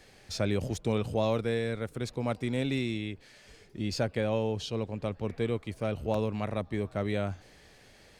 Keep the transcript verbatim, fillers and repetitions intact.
Salió justo el jugador de refresco Martinelli y, y se ha quedado solo contra el portero, quizá el jugador más rápido que había